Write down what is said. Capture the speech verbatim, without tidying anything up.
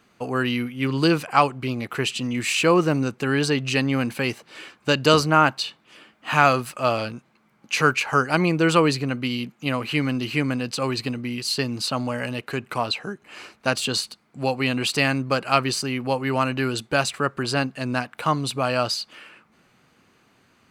where you, you live out being a Christian. You show them that there is a genuine faith that does not have uh, church hurt. I mean, there's always going to be, you know, human to human, it's always going to be sin somewhere, and it could cause hurt. That's just what we understand, but obviously what we want to do is best represent, and that comes by us